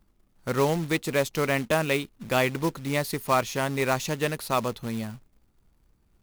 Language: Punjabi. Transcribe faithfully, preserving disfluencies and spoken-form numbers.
ਰੋਮ ਵਿੱਚ ਰੈਸਟੋਰੈਂਟਾਂ ਲਈ ਗਾਈਡਬੁੱਕ ਦੀਆਂ ਸਿਫ਼ਾਰਸ਼ਾਂ ਨਿਰਾਸ਼ਾਜਨਕ ਸਾਬਤ ਹੋਈਆਂ।